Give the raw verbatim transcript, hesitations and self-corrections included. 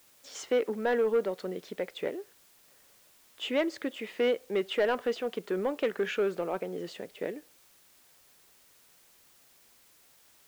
satisfait ou malheureux dans ton équipe actuelle. Tu aimes ce que tu fais, mais tu as l'impression qu'il te manque quelque chose dans l'organisation actuelle.